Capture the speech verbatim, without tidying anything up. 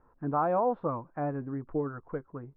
"And I also," added the reporter quickly.